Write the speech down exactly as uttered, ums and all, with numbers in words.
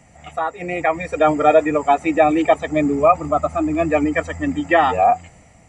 Saat ini kami sedang berada di lokasi Jalan Lingkar segmen dua berbatasan dengan Jalan Lingkar segmen tiga. Ya.